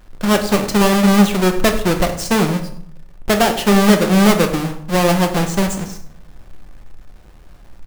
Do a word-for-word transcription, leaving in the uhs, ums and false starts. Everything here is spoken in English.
perhaps not to learn the miserable effect that sounds, but that shall never, never be while I have my senses.